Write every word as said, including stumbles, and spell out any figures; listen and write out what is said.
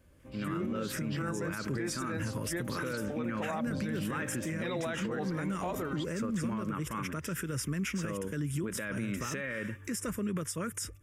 You know, I love seeing people have a great time. Because, you know, life is intellectuals and others. So tomorrow's not promised. Berichterstatter für das Menschenrecht Religionsfreiheit war, ist davon überzeugt,